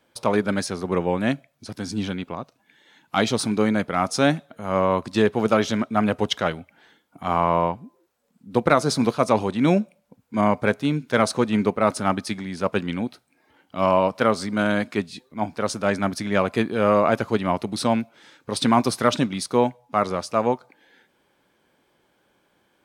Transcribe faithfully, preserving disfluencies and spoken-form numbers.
Stal jeden mesiac dobrovoľne za ten znížený plat. A išiel som do inej práce, kde povedali, že na mňa počkajú. Do práce som dochádzal hodinu predtým, teraz chodím do práce na bicykli za päť minút. Teraz v zime, keď, no teraz sa dá ísť na bicykli, ale keď, aj tak chodím autobusom. Proste mám to strašne blízko, pár zástavok.